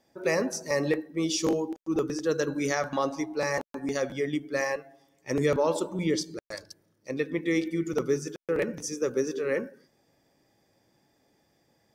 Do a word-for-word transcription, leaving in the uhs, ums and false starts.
plans, and let me show to the visitor that we have monthly plan, we have yearly plan, and we have also two years plan. And let me take you to the visitor end. This is the visitor end.